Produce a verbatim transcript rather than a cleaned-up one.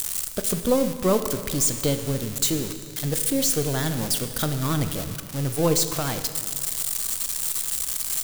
But the blow broke the piece of dead wood in two, and the fierce little animals were coming on again when a voice cried,